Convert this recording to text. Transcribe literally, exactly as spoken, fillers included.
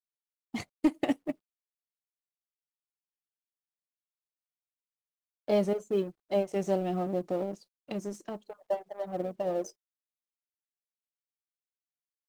Ese sí, ese es el mejor de todos. Ese es absolutamente el mejor de todos.